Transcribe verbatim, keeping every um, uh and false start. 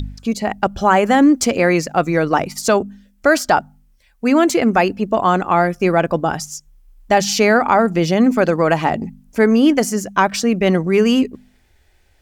you to apply them to areas of your life. So first up, we want to invite people on our theoretical bus that share our vision for the road ahead. For me, this has actually been really